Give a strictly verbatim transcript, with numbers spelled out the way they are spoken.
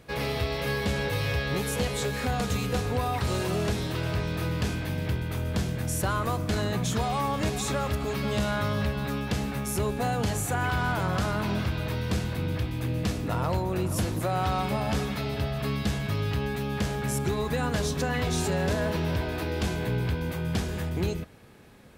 Nic nie przychodzi do głowy. Samotny człowiek w środku dnia, zupełnie sam. Na ulicy gwał, zgubione szczęście. Nikt